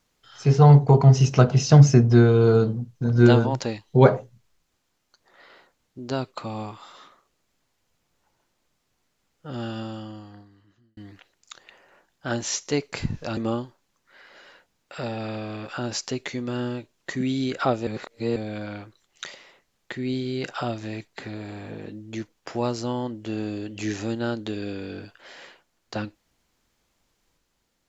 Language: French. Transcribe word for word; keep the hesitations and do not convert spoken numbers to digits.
C'est ça en quoi consiste la question, c'est de, de... D'inventer. Ouais, D'accord. Euh, un steak humain. euh, un steak humain cuit avec, euh, cuit avec euh, du poison de, du venin de, d'un